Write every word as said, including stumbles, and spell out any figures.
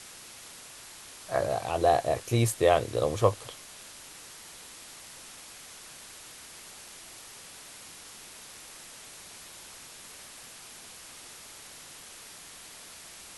على اتليست يعني، ده لو مش اكتر.